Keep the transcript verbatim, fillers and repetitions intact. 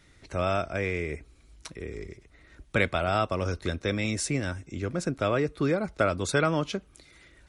estaba eh, eh, preparada para los estudiantes de medicina, y yo me sentaba ahí a estudiar hasta las doce de la noche.